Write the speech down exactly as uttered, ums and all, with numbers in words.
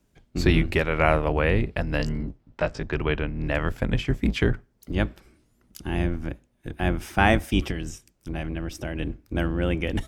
So mm-hmm. you get it out of the way, and then that's a good way to never finish your feature. Yep. I have I have five features that I've never started. They're really good.